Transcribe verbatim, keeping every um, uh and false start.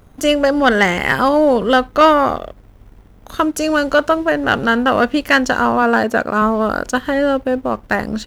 จริงไปหมดแล้วแล้วก็ความจริงมันก็ต้องเป็นแบบนั้นแต่ว่าพี่กันจะเอาอะไรจากเราอ่ะจะให้เราไปบอกแต่ง